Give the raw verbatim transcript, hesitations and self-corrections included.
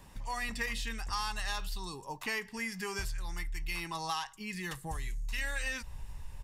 orientation on absolute. Okay, please do this. It'll make the game a lot easier for you. Here is